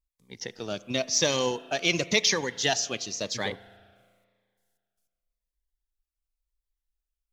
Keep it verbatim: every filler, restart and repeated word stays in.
Let me take a look. No, so uh, in the picture were just switches, that's right.